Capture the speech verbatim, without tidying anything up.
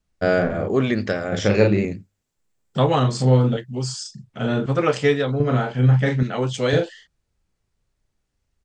آه، قول لي انت شغال ايه؟ طبعا بس بقول لك بص، انا الفتره الاخيره دي عموما خلينا احكي لك من اول شويه.